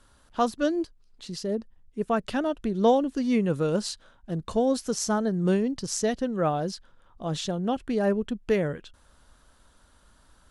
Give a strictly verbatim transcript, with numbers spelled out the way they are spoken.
"Husband," she said, "if I cannot be Lord of the universe, and cause the sun and moon to set and rise, I shall not be able to bear it."